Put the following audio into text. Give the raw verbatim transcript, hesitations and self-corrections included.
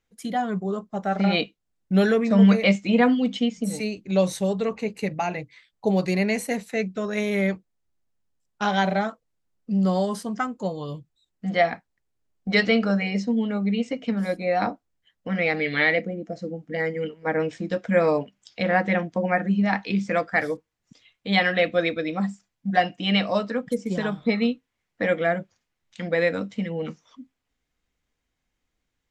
estirar, me puedo espatarrar. Sí, No es lo mismo son muy, que, estiran muchísimo. sí, los otros que es que, vale, como tienen ese efecto de agarrar, no son tan cómodos. Ya. Yo tengo de esos unos grises que me lo he quedado. Bueno, y a mi hermana le pedí para su cumpleaños unos marroncitos, pero era la tela un poco más rígida y se los cargó. Y ya no le he podido pedir más. En plan, tiene otros que sí se los Hostia. pedí, pero claro, en vez de dos tiene uno.